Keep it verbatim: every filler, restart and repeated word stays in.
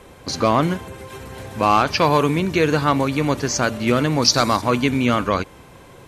بازگان و چهارمین گردهمایی متصدیان مجتمع‌های میان راهی